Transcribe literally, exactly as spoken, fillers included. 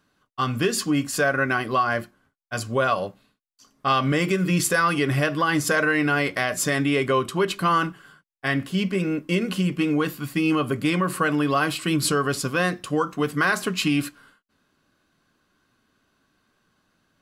on this week's Saturday Night Live as well. Uh, Megan Thee Stallion headlined Saturday night at San Diego TwitchCon, and keeping in keeping with the theme of the gamer-friendly live stream service event, Twerked with Master Chief